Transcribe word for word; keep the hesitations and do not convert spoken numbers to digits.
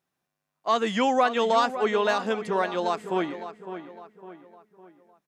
Either you'll run your life or you'll allow him to run your life for you.